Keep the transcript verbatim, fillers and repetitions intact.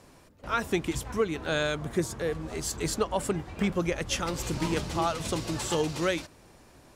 I think it's brilliant uh, because um, it's, it's not often people get a chance to be a part of something so great.